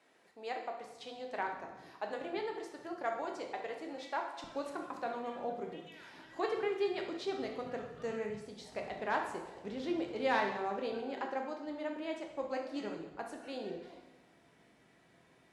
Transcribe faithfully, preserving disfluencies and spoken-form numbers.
мер по пресечению теракта. Одновременно приступил к работе оперативный штаб в Чукотском автономном округе. В ходе проведения учебной контртеррористической операции в режиме реального времени отработаны мероприятия по блокированию, оцеплению